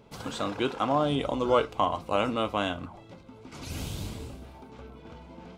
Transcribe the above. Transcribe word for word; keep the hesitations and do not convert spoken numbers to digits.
Which sounds good. Am I on the right path? I don't know if I am.